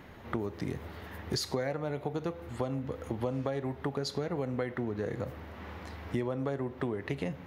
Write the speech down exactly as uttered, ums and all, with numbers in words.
To होती है। Square में रखोगे तो one one by root two का स्क्वायर वन बाई टू हो जाएगा, ये वन बाई रूट टू है, ठीक है।